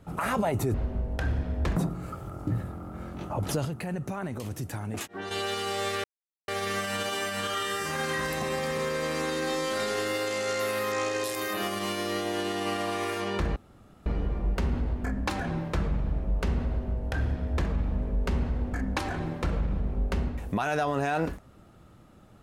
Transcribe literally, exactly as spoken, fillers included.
arbeitet. Hauptsache keine Panik auf der Titanic. Meine Damen und Herren,